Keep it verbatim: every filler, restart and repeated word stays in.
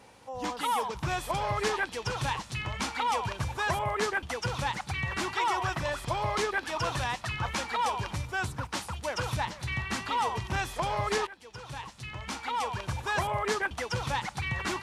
You can get with this, or you can get with that. You can get with this, or you can get with that. You can get with this, or you can get with that. I think you get with this, cause this is where it's at. You can get with this, or you can get with that. You can get with this, or you can get with that.